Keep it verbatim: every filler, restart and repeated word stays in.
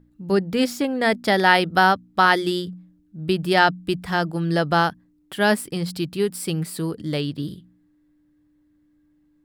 ꯕꯨꯗꯙꯤꯁꯠꯁꯤꯡꯅ ꯆꯂꯥꯏꯕ ꯄꯥꯂꯤ ꯕꯤꯗ꯭ꯌꯥꯄꯤꯊꯒꯨꯝꯂꯕ ꯇ꯭ꯔꯁꯠ ꯏꯟꯁꯇꯤꯇ꯭ꯌꯨꯠꯁꯤꯡꯁꯨ ꯂꯩꯔꯤ꯫